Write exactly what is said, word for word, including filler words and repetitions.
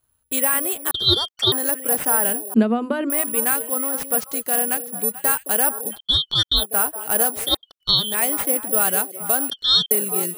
ईरानी चैनलक प्रसारण नवंबर में बिना कोनो स्पष्टीकरणक दूटा अरब उपभोक्ता अरब से नाइलसैट द्वारा बंद कऽ देल गेल।